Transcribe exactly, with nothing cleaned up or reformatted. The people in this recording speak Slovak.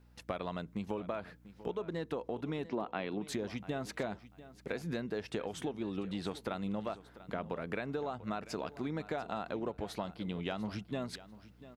v parlamentných voľbách. Podobne to odmietla aj Lucia Žitňanská. Prezident ešte oslovil ľudí zo strany Nova, Gábora Grendela, Marcela Klimeka a europoslankyňu Janu Žitňanskú.